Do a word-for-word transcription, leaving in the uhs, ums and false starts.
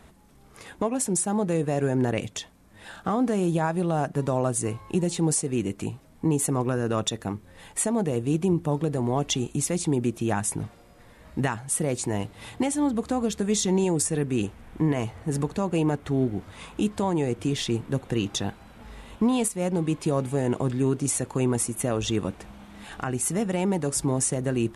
Mogla sam samo da joj verujem na reč. A onda je javila da dolaze i da ćemo se videti. Nisam mogla da dočekam. Samo da je vidim, pogledam u oči i sve će mi biti jasno. Da, srećna je. Ne samo zbog toga što više nije u Srbiji. Ne, zbog toga ima tugu. I to njoj je tiši dok priča. Nije svejedno biti odvojen od ljudi sa kojima si ceo život. Ali sve vreme dok smo sedeli i